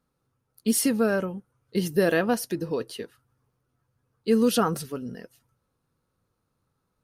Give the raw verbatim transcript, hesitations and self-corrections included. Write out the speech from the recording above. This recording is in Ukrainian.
І сіверу, й дерева з-під готів, і лужан звольнив.